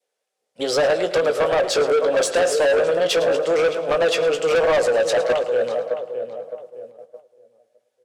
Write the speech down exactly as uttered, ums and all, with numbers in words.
І взагалі-то не фанат цього виду мистецтва, але мене чомусь дуже, мене чомусь дуже вразила ця картина.